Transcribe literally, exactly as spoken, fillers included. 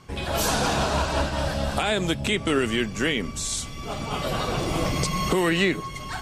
I am the keeper of your dreams. Who are you?